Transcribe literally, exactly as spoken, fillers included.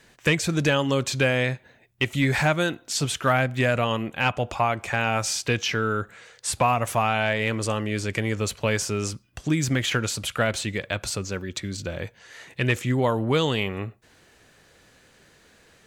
Thanks for the download today. If you haven't subscribed yet on Apple Podcasts, Stitcher, Spotify, Amazon Music, any of those places, please make sure to subscribe so you get episodes every Tuesday. And if you are willing,